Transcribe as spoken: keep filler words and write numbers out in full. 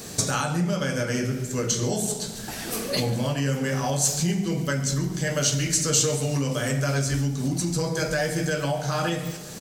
Da nicht mehr, weil der redet fort schlaft. Und wenn ich einmal auskomme und beim Zurückkommen schmeckst du schon voll auf ein, dass er sich wo geruzelt hat, der Teufel, der Langhaare.